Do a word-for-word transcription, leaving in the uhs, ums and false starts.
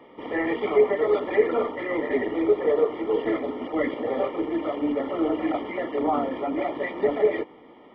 Eh, sí, que sacar la película, creo que es industria lógico, sí, por supuesto. Nosotros estamos de acuerdo con la fila que va a la